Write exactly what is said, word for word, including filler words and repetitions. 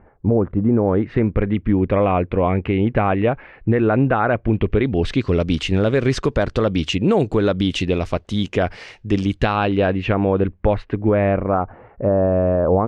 molti di noi, sempre di più tra l'altro anche in Italia, nell'andare appunto per i boschi con la bici, nell'aver riscoperto la bici, non quella bici della fatica, dell'Italia, diciamo del post guerra, eh, o